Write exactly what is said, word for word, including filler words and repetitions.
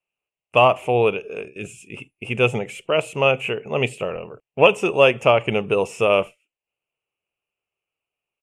thoughtful. It is he, he doesn't express much. Or let me start over. What's it like talking to Bill Suff?